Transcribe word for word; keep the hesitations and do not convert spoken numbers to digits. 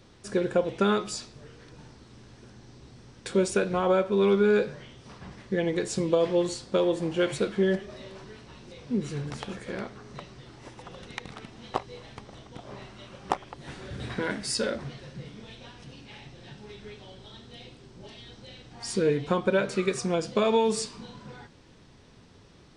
Let's give it a couple thumps. Twist that knob up a little bit. You're gonna get some bubbles, bubbles and drips up here. Zoom this back out. Alright, so so you pump it out till you get some nice bubbles.